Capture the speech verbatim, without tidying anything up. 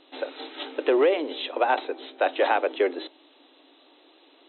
assets, but the range of assets that you have at your disposal.